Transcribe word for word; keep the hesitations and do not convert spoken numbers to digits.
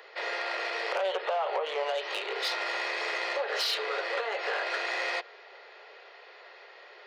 Right about where your Nike is. What's your bag up?